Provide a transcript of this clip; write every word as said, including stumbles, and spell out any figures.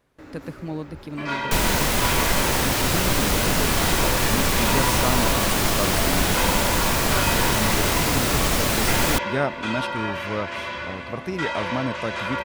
Тих молодиків на відео. Я мешкаю в квартирі, а в мене так від